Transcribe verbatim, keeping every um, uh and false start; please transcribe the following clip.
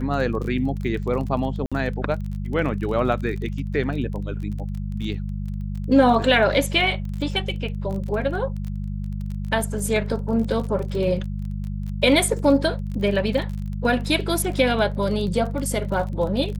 tema de los ritmos que fueron famosos en una época, y bueno, yo voy a hablar de X tema y le pongo el ritmo viejo. No, claro, es que fíjate que concuerdo hasta cierto punto, porque en ese punto de la vida, cualquier cosa que haga Bad Bunny, ya por ser Bad Bunny,